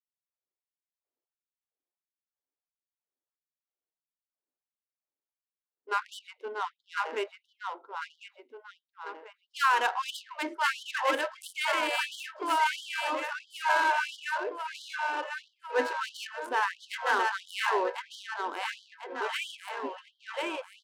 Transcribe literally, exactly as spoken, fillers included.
Não acredito não, não acredito não, claro, não acredito não, claro. Não acredito. Cara, hoje começou a chover, vou te mandar mensagem. Não, é outra, não, é é não, é isso, é outra, é esse.